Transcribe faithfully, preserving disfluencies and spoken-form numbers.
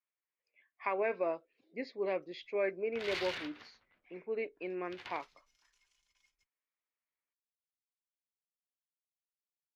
However, this would have destroyed many neighborhoods, including Inman Park.